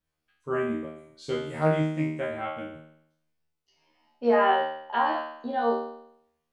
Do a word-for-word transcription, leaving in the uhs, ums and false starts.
for anybody. So how do you think that happened? Yeah, uh, you know